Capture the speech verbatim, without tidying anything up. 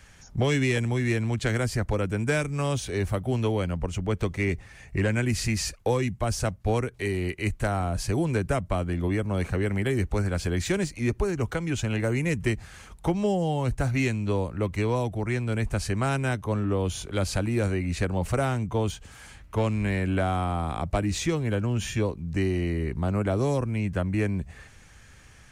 Muy bien, muy bien, muchas gracias por atendernos. Eh, Facundo, bueno, por supuesto que el análisis hoy pasa por eh, esta segunda etapa del gobierno de Javier Milei después de las elecciones y después de los cambios en el gabinete. ¿Cómo estás viendo lo que va ocurriendo en esta semana con los las salidas de Guillermo Francos, con eh, la aparición, el anuncio de Manuel Adorni, también